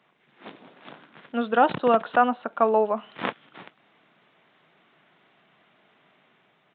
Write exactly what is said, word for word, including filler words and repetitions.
Ну здравствуй, Оксана Соколова.